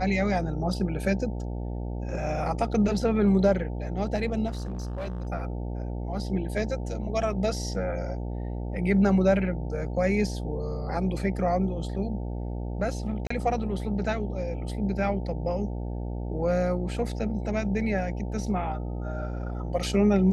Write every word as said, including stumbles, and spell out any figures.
عالي قوي عن المواسم اللي فاتت. اعتقد ده بسبب المدرب، لان هو تقريبا نفس السكواد بتاع المواسم اللي فاتت، مجرد بس جبنا مدرب كويس وعنده فكر وعنده اسلوب بس، فبالتالي فرض الاسلوب بتاعه الاسلوب بتاعه وطبقه. وشفت انت بقى الدنيا اكيد تسمع عن برشلونة